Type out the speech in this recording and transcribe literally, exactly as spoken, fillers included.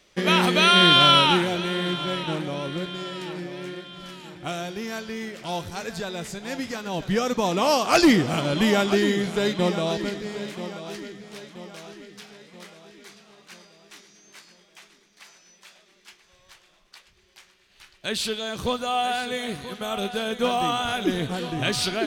علی علی زین العابدین علی علی آخر جلسه نمیگن ها بیار بالا علی علی علی زین العابدین عشق خدا علی مرد دو علی عشق